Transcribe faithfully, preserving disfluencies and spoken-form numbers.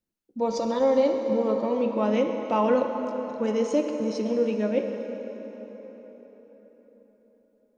Bolsonaroren buru ekonomikoa den Paolo Guedesek disimulurik gabe